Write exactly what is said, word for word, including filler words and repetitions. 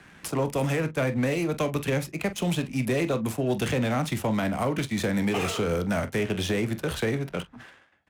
Het loopt al een hele tijd mee wat dat betreft. Ik heb soms het idee dat bijvoorbeeld de generatie van mijn ouders, die zijn inmiddels uh, nou, tegen de zeventig, zeventig.